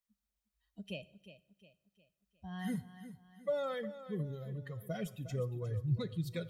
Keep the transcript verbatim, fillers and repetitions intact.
Okay, okay, okay, okay, okay. Bye. Bye. Bye. Oh, yeah, look how fast you drove away. Look, he's got